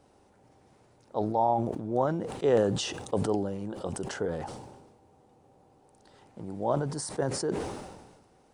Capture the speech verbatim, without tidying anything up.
along one edge of the lane of the tray. And you want to dispense it